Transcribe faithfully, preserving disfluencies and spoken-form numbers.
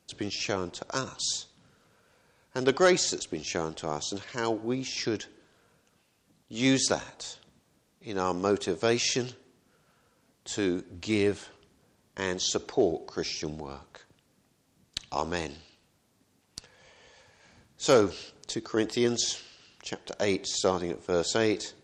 has been shown to us, and the grace that's been shown to us, and how we should use that in our motivation to give and support Christian work. Amen. So, Second Corinthians chapter eight, starting at verse eight.